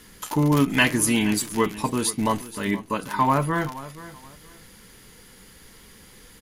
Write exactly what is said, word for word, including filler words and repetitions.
School magazines were published monthly, but however.